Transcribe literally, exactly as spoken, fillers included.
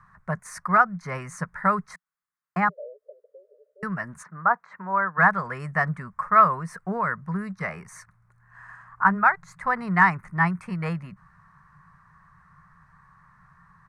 but scrub jays approach mammals, including humans, much more readily than do crows or blue jays. On March twenty-ninth, nineteen eighty,